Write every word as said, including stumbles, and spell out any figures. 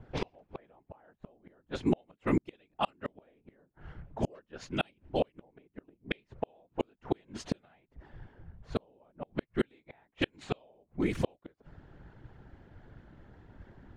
Football played umpire, so we are just moments from getting underway here. Gorgeous night, boy, no Major League Baseball for the Twins tonight. So uh, no Victory League action, so we focus.